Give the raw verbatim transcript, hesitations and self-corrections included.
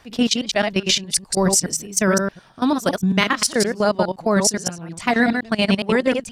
Education Foundation's courses. These are almost like master's level courses on retirement planning, where they